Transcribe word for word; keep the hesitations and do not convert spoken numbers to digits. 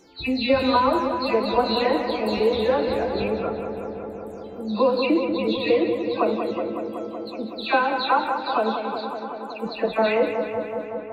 Is your mouth the godless endanger your neighbor? Gossip betrays conflict. It stirs up conflict. It separates.